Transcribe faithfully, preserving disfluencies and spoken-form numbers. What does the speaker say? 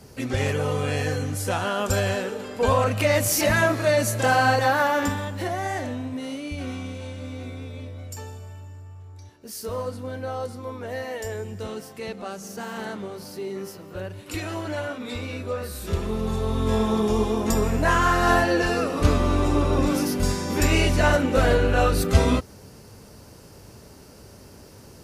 Primero en saber, porque siempre estarán en mí esos buenos momentos que pasamos sin saber que un amigo es una luz brillando en la oscuridad.